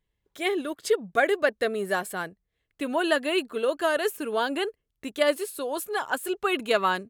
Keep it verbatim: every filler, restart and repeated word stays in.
کینٛہہ لوٗکھ چھ بڑٕ بدتمیز آسان۔ تمو لگٲوۍ گلوکارس روانگن تکیاز سُہ اوس نہٕ اصل پٲٹھۍ گیوان۔